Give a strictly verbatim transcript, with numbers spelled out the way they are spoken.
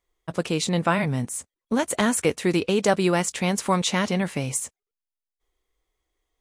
Application environments. Let's ask it through the A W S Transform chat interface.